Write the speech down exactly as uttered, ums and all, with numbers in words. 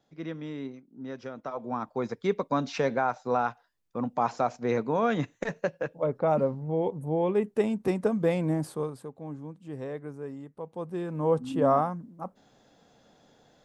queria me, me adiantar alguma coisa aqui para quando chegasse lá eu não passasse vergonha. Ué, cara, vô- vôlei tem, tem também, né? Seu, seu conjunto de regras aí para poder nortear a